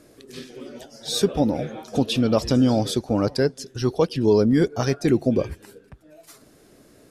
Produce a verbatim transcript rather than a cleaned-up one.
Cependant, continua d'Artagnan en secouant la tête, je crois qu'il vaudrait mieux arrêter le combat.